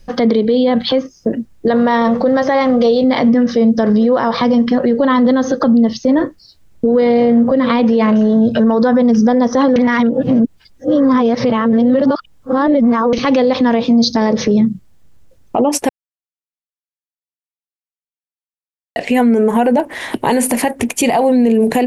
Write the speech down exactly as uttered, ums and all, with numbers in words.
تدريبية، بحيث لما نكون مثلا جايين نقدم في انترفيو او حاجة نك- يكون عندنا ثقة بنفسنا، ونكون عادي يعني الموضوع بالنسبة لنا سهل، ونعم هي في نعم من مرضى والدنا والحاجة اللي احنا رايحين نشتغل فيها. خلاص فيها من النهارده، وانا استفدت كتير قوي من المكالمة